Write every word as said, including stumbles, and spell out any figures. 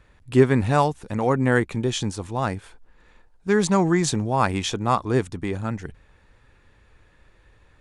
Given health and ordinary conditions of life, there is no reason why he should not live to be a hundred.